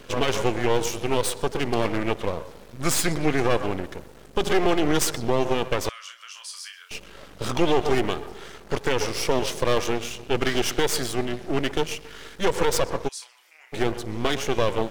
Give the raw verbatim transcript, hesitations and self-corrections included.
mais valiosos do nosso património natural, de singularidade única. Património esse que molda a paisagem das nossas ilhas, regula o clima, protege os solos frágeis, abriga espécies únicas e oferece à população um ambiente mais saudável